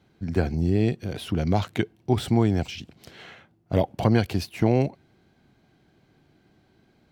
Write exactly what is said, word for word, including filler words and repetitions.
le dernier euh, sous la marque Osmo Energy. Alors, première question,